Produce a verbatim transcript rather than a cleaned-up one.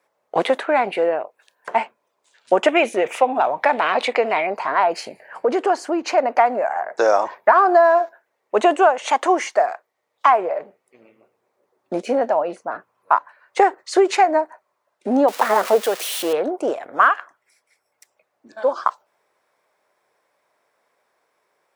我就突然觉得，哎，我这辈子疯了，我干嘛要去跟男人谈爱情？我就做 Sweet Chan 的干女儿，对啊，然后呢，我就做 Shatouche 的爱人，你听得懂我意思吗？啊，就 Sweet Chan 呢，你有办法会做甜点吗？多好。